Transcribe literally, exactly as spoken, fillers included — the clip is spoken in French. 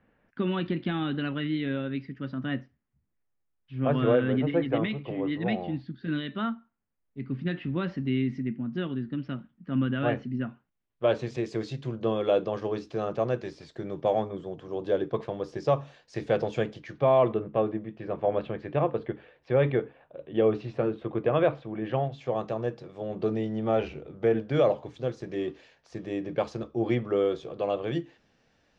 Comment est quelqu'un dans la vraie vie euh, avec ce que tu vois sur Internet. Ah, Genre, c'est vrai, euh, bah, il y a ça, des, c'est vrai y que a c'est des un truc mecs, qu'on tu, voit il y a des mecs que tu ne souvent. soupçonnerais pas, et qu'au final, tu vois, c'est des, c'est des pointeurs ou des trucs comme ça. T'es en mode, ah en- ouais, Ouais. c'est bizarre. Bah, c'est c'est- c'est aussi tout le, dans la dangerosité d'Internet et c'est ce que nos parents nous ont toujours dit à l'époque. Enfin, moi, c'était ça. C'est fais attention avec qui tu parles, donne pas au début tes informations, et cetera. Parce que c'est vrai que euh, il y a aussi ça- ce côté inverse où les gens sur Internet vont donner une image belle d'eux alors qu'au final, c'est des, c'est des, des personnes horribles euh, sur- dans la vraie vie.